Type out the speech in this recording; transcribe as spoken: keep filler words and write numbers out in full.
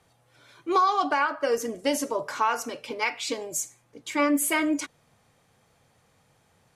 I'm all about those invisible cosmic connections that transcend time.